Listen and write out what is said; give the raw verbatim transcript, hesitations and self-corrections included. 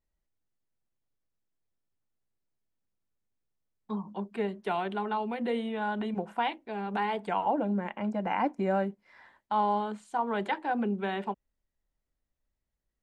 Ờ, ok, trời ơi, lâu lâu mới đi ờ, đi một phát ờ, ba chỗ lận mà ăn cho đã chị ơi. Ờ, xong rồi chắc ờ, mình về phòng.